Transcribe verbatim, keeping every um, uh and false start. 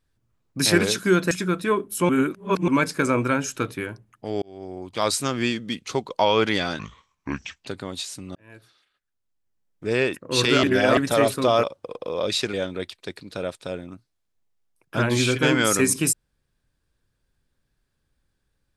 Dışarı Evet. çıkıyor, teşvik atıyor. Sonra maç kazandıran şut atıyor. O aslında bir, bir çok ağır yani rakip takım açısından. Evet. Ve Orada şey veya bir tehdit taraftar oldu. aşırı yani rakip takım taraftarının. Ben Kanka zaten ses düşünemiyorum. kes